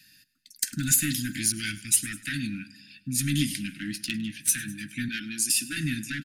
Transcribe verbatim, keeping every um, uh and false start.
Мы настоятельно призываем посла Танина незамедлительно провести неофициальное пленарное заседание для